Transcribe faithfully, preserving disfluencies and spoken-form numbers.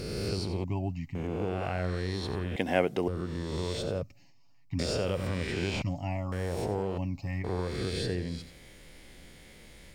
As a gold, you can do I R As, or you can have it delivered to your doorstep. It can be set up from a traditional I R A or four oh one K or a savings.